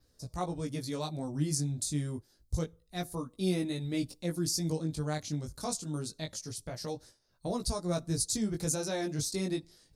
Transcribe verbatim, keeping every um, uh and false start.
That probably gives you a lot more reason to put effort in and make every single interaction with customers extra special. I want to talk about this too, because as I understand it,